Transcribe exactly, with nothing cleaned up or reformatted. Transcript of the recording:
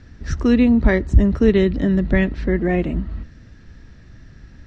excluding parts included in the Brantford riding.